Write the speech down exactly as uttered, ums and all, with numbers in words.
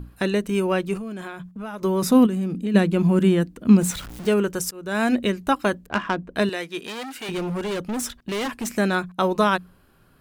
التي يواجهونها بعد وصولهم إلى جمهورية مصر. جولة السودان التقت أحد اللاجئين في جمهورية مصر ليحكي لنا أوضاع